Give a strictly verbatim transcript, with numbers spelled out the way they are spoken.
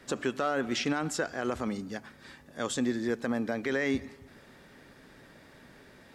Più totale vicinanza alla famiglia. Eh, ho sentito direttamente anche lei.